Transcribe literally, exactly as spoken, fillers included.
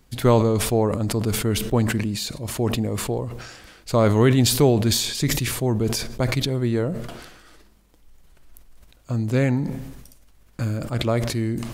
twelve oh four until the first point release of fourteen oh four. So I've already installed this sixty-four bit package over here. And then uh, I'd like to